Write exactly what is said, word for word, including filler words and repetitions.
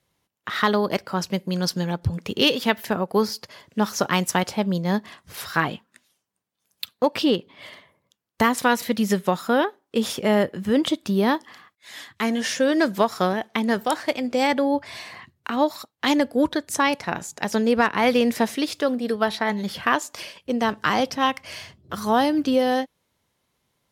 hallo at cosmic dash mirror punkt de. Ich habe für August noch so ein, zwei Termine frei. Okay, das war's für diese Woche. Ich äh, wünsche dir eine schöne Woche, eine Woche, in der du auch eine gute Zeit hast. Also neben all den Verpflichtungen, die du wahrscheinlich hast in deinem Alltag, räum dir